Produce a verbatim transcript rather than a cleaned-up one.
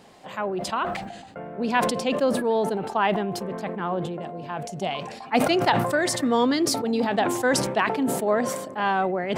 how we talk, we have to take those rules and apply them to the technology that we have today. I think that first moment when you have that first back and forth uh, where it's